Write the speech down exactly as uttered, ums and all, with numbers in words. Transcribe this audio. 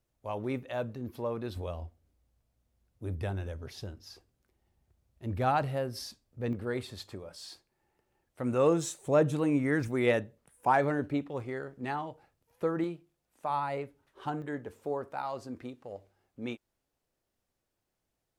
While we've ebbed and flowed as well, we've done it ever since. And God has been gracious to us. From those fledgling years, we had five hundred people here. Now, thirty-five hundred to four thousand people meet.